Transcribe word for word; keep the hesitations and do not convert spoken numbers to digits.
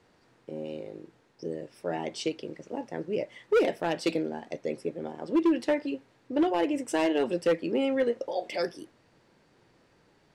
and the fried chicken, because a lot of times we have we have fried chicken a lot at Thanksgiving in my house. We do the turkey, but nobody gets excited over the turkey. We ain't really, oh, turkey.